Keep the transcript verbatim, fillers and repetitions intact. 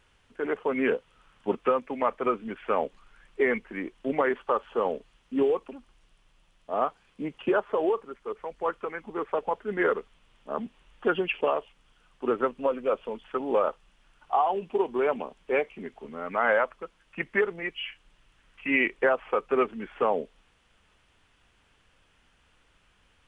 telefonia. Portanto, uma transmissão entre uma estação e outra, tá? E que essa outra estação pode também conversar com a primeira. Tá? Que a gente faz, por exemplo, uma ligação de celular. Há um problema técnico, né, na época que permite que essa transmissão